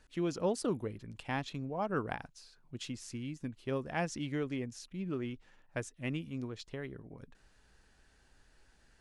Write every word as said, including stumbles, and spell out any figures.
She was also great in catching water rats, which she seized and killed as eagerly and speedily as any English terrier would.